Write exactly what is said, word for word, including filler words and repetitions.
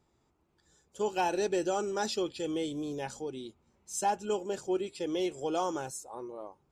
تو غره بدان مشو که می می نخوری، صد لقمه خوری که می غلام است آن را.